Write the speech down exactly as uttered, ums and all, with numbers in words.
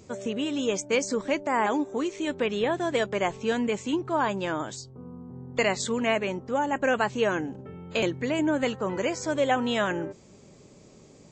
civil y esté sujeta a un juicio periodo de operación de cinco años. Tras una eventual aprobación, el Pleno del Congreso de la Unión